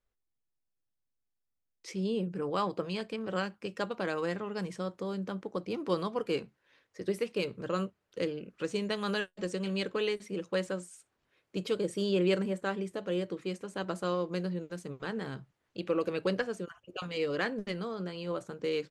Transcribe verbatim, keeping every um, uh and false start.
Sí, pero wow, tu amiga que en verdad, qué capa para haber organizado todo en tan poco tiempo, ¿no? Porque si tú dices que, en verdad, el, recién te han mandado la invitación el miércoles y el jueves has dicho que sí y el viernes ya estabas lista para ir a tu fiesta, se ha pasado menos de una semana. Y por lo que me cuentas, hace una fiesta medio grande, ¿no? Donde han ido bastantes